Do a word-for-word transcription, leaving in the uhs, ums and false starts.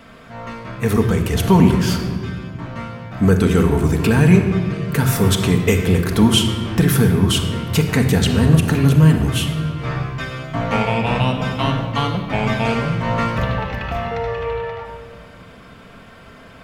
Ευρωπαϊκές πόλεις. Με τον Γιώργο Βουδικλάρη, καθώς και εκλεκτούς, τρυφερούς και κακιασμένους καλεσμένους.